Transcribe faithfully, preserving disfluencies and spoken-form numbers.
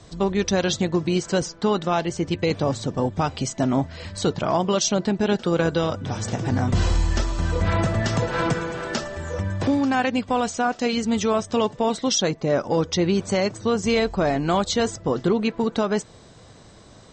Zbog jučerašnjeg ubistva sto dvadeset pet osoba u Pakistanu. Sutra oblačno, temperatura do dva stepena. U narednih pola sata između ostalog poslušajte očevice eksplozije koja je noćas po drugi put ove